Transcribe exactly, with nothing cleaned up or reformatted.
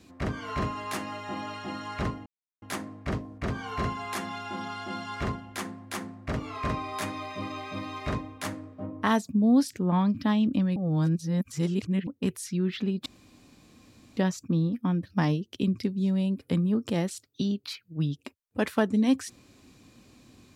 As most long-time immigrants, it's usually just me on the mic interviewing a new guest each week. But for the next